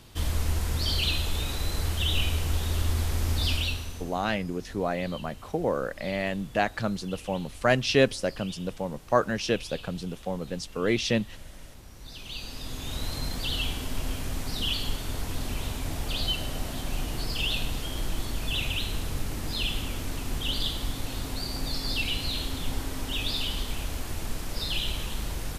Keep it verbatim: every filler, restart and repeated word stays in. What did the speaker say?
aligned with who I am at my core, and that comes in the form of friendships, that comes in the form of partnerships, that comes in the form of inspiration.